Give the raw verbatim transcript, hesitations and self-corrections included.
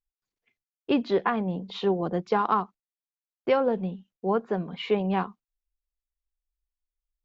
一直爱你是我的骄傲，丢了你我怎么炫耀？